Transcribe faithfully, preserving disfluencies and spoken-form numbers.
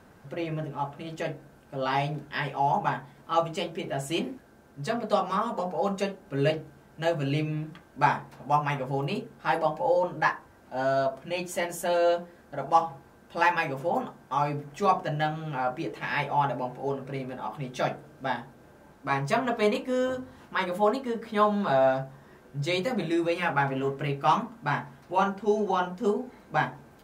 Pre mà từng học thì cho cái line ai ó bà ao bị tranh pita xin trong một tòa máu bóng ôn cho lệnh nơi volume bà bóng microphone ní hai bóng ôn đã plate sensor rồi bóng play microphone ai chụp tận năng biệt thả ai on để bóng ôn pre mình học thì chọn bà bản chất là về ní cứ microphone ní cứ nhom dây tới bị lưu với nhà bà về load pre con bà one two one two bà